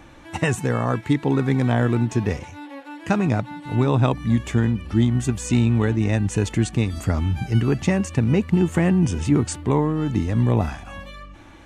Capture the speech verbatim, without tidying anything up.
as there are people living in Ireland today. Coming up, we'll help you turn dreams of seeing where the ancestors came from into a chance to make new friends as you explore the Emerald Isle.